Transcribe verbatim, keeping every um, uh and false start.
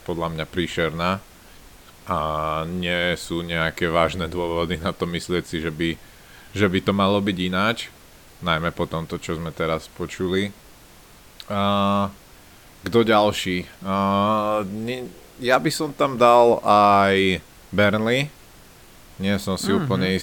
podľa mňa príšerná a nie sú nejaké vážne dôvody na to myslieť si, že by, že by to malo byť ináč, najmä po tomto, čo sme teraz počuli. A kto ďalší? A, ne, ja by som tam dal aj Burnley. Nie som si mm-hmm. úplne